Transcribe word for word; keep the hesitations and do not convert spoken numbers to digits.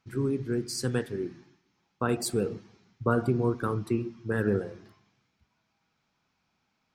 Druid Ridge Cemetery, Pikesville, Baltimore County, Maryland.